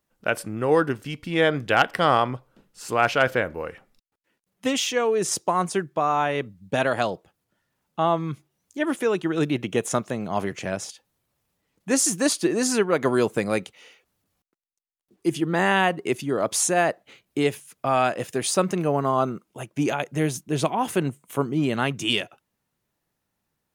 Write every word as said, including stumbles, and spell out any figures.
That's nordvpn.com slash iFanboy. This show is sponsored by BetterHelp. Um, you ever feel like you really need to get something off your chest? This is this this is a, like a real thing. Like, if you're mad, if you're upset, if uh, if there's something going on, like the uh, there's there's often for me an idea